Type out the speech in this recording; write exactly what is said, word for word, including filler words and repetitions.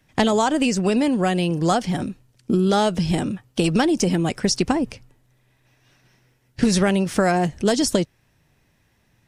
And a lot of these women running love him, love him, gave money to him, like Christy Pike, who's running for a legislature.